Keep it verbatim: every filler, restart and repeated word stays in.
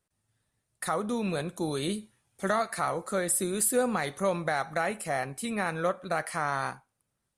เขาดูเหมือนกุ๋ยเพราะเขาเคยซื้อเสื้อไหมพรมแบบไร้แขนที่งานลดราคา